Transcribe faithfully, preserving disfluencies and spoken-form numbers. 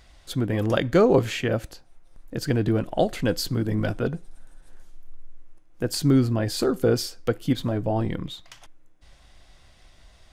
smoothing and let go of shift, it's going to do an alternate smoothing method that smooths my surface but keeps my volumes.